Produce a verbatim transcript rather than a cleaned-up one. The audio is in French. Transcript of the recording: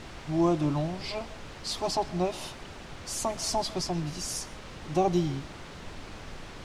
Bois de Longe, soixante-neuf, cinq cent soixante-dix Dardilly